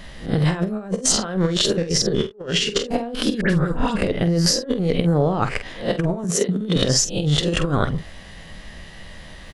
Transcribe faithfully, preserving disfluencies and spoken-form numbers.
and having by this time reached the basement door, she took out a key from her pocket and, inserting it in the lock, at once admitted us into the dwelling.